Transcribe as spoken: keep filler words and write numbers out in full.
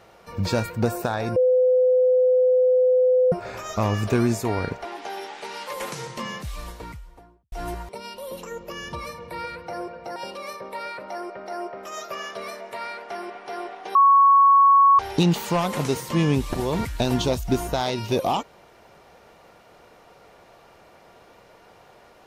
just beside of the resort. In front of the swimming pool and just beside the up